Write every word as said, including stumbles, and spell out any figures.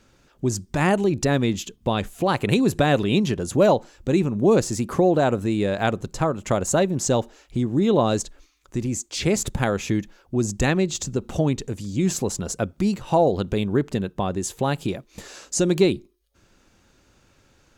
was badly damaged by flak, and he was badly injured as well. But even worse, as he crawled out of the uh, out of the turret to try to save himself, he realized that his chest parachute was damaged to the point of uselessness. A big hole had been ripped in it by this flak here. So McGee,